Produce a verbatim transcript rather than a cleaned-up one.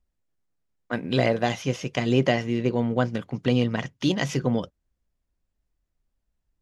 Bueno, la verdad, sí hace caleta, desde como cuando el cumpleaños del Martín, hace como